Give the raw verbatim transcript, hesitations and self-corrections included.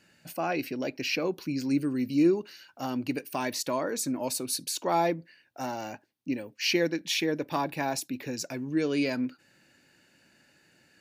If you like the show, please leave a review, um, give it five stars, and also subscribe. Uh, you know, share the share the podcast, because I really am